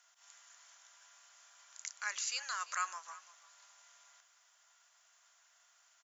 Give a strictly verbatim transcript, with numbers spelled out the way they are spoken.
альфина абрамова